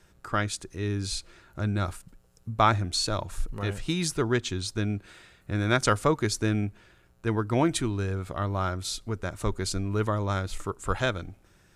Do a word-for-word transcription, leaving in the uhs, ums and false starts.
Christ is enough by himself. Right. If he's the riches, then and then that's our focus, then then we're going to live our lives with that focus and live our lives for, for heaven.